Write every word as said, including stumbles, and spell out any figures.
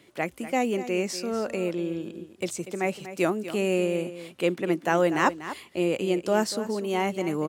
práctica y entre eso el, el sistema de gestión que, que he implementado en A P P eh, y en todas sus unidades de negocio.